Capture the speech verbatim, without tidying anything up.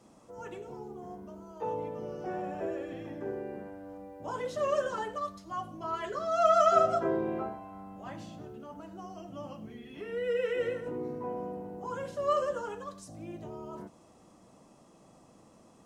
Why should I not love my love? Why should not my love love me? Why should I not speed up?